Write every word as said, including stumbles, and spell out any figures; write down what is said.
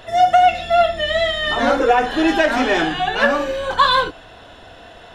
আমরা তো রাজপুরি চাইছিলাম।